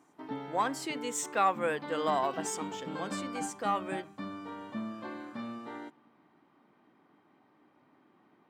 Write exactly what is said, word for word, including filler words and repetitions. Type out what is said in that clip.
once you discover the law of assumption, once you discover